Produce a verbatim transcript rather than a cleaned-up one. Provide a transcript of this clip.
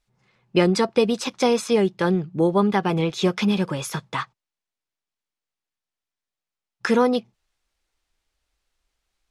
면접 대비 책자에 쓰여있던 모범 답안을 기억해내려고 애썼다. 그러니